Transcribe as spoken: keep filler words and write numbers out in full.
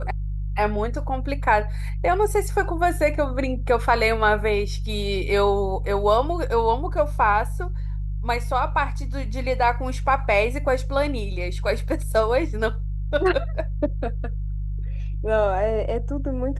É muito complicado. Eu não sei se foi com você que eu brin... que eu falei uma vez que eu, eu amo, eu amo o que eu faço, mas só a partir do- de lidar com os papéis e com as planilhas, com as pessoas, não. Não, é, é tudo muito